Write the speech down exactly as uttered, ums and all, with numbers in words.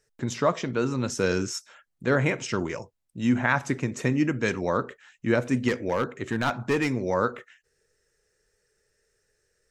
Construction businesses, they're a hamster wheel. You have to continue to bid work. You have to get work. If you're not bidding work,